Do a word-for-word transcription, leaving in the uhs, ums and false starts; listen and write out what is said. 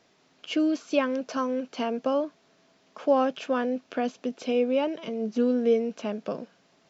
Chu Siang Tong Temple Kuo Chuan Presbyterian and Zu Lin Temple